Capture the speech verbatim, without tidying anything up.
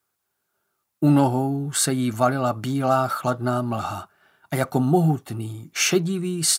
U nohou se jí valila bílá chladná mlha a jako mohutný, šedivý